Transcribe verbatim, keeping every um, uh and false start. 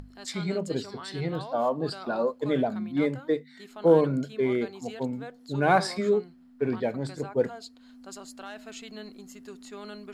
Oxígeno, pero este oxígeno estaba mezclado en el ambiente con, eh, como con un ácido, pero ya nuestro cuerpo